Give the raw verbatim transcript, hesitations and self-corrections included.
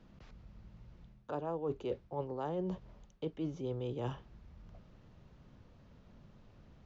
караоке онлайн эпидемия